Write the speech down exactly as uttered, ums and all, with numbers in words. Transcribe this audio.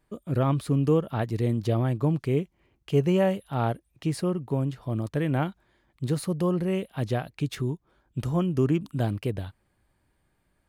ᱨᱟᱢᱥᱩᱱᱫᱚᱨ ᱟᱡᱨᱮᱱ ᱡᱟᱣᱟᱭ ᱜᱚᱢᱠᱮ ᱠᱮᱫᱮᱭᱟᱭ ᱟᱨ ᱠᱤᱥᱳᱨᱜᱚᱧᱡᱽ ᱦᱚᱱᱚᱛ ᱨᱮᱱᱟᱜ ᱡᱚᱥᱳᱫᱚᱞ ᱨᱮ ᱟᱡᱟᱜ ᱠᱤᱪᱷᱩ ᱫᱷᱚᱱ ᱫᱩᱨᱤᱵᱽ ᱫᱟᱱ ᱠᱮᱫᱟ ᱾